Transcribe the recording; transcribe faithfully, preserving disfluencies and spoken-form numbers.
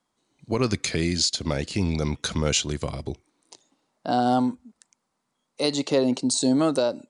What are the keys to making them commercially viable? Um, educating consumer that